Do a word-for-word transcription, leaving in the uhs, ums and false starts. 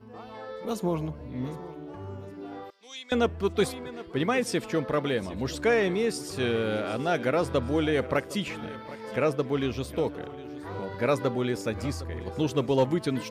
Возможно. Ну, именно, то есть, понимаете, в чем проблема? Мужская месть, она гораздо более практичная, гораздо более жестокая, гораздо более садистская. Вот нужно было вытянуть